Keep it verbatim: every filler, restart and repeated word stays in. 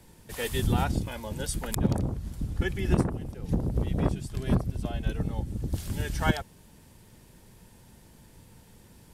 like I did last time on this window. Could be this window. Maybe it's just the way it's designed, I don't know. I'm going to try up